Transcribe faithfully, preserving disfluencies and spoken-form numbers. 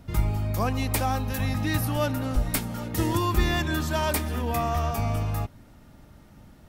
Ogni tanto ridi suono, tu vieni già a trovare.